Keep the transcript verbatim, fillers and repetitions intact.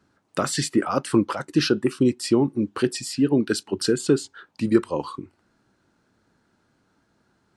Das ist die Art von praktischer Definition und Präzisierung des Prozesses, die wir brauchen.